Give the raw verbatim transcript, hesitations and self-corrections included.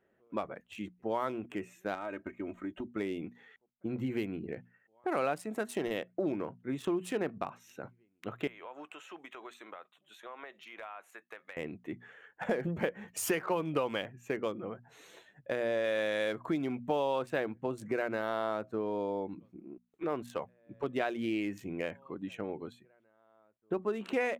Vabbè, ci può anche stare perché è un free to play in, in divenire. Però la sensazione è, uno, risoluzione bassa. Ok, ho avuto subito questo impatto. Secondo me gira a settecentoventi. Beh, secondo me, secondo me. Eh, quindi un po', sai, un po' sgranato, non so, un po' di aliasing, ecco, diciamo così. Dopodiché